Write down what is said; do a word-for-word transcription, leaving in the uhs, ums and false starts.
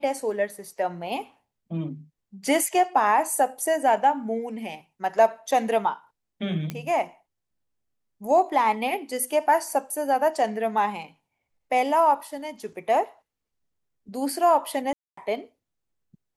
है solar system में हम्म जिसके पास सबसे ज्यादा मून है, मतलब चंद्रमा, हम्म ठीक है। वो प्लैनेट जिसके पास सबसे ज्यादा चंद्रमा है, पहला ऑप्शन है जुपिटर, दूसरा ऑप्शन है सैटर्न,